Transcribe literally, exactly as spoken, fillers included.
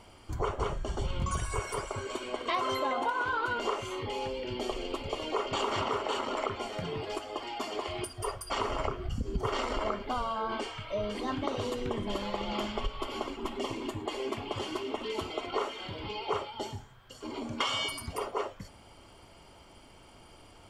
Extra box! The box is amazing.